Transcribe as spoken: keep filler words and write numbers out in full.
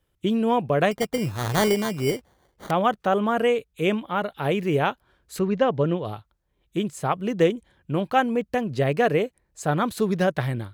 ᱤᱧ ᱱᱚᱶᱟ ᱵᱟᱰᱟᱭ ᱠᱟᱛᱮᱧ ᱦᱟᱦᱟᱲᱟ ᱞᱮᱱᱟ ᱡᱮ ᱥᱟᱶᱟᱨ ᱛᱟᱞᱢᱟ ᱨᱮ ᱮᱢ ᱟᱨ ᱟᱭ ᱨᱮᱭᱟᱜ ᱥᱩᱵᱤᱫᱷᱟ ᱵᱟᱹᱱᱩᱜᱼᱟ ᱾ ᱤᱧ ᱥᱟᱵ ᱞᱤᱫᱟᱹᱧ ᱱᱚᱝᱠᱟᱱ ᱢᱤᱫᱴᱟᱝ ᱡᱟᱭᱜᱟ ᱨᱮ ᱥᱟᱱᱟᱢ ᱥᱩᱵᱤᱫᱷᱟ ᱛᱟᱦᱮᱱᱟ ᱾